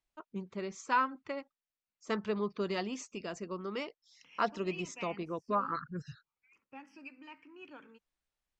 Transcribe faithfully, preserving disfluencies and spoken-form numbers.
interessante, sempre molto realistica, secondo me. Altro Pure che io distopico, qua. penso, penso che Black Mirror mi